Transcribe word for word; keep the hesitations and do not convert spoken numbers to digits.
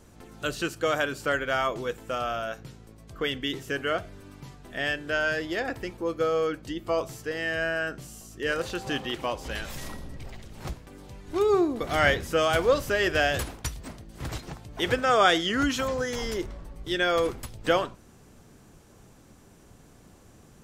let's just go ahead and start it out with uh, Queen beat Syndra. And uh, yeah, I think we'll go default stance. Yeah, let's just do default stance. Woo! Alright, so I will say that even though I usually, you know, don't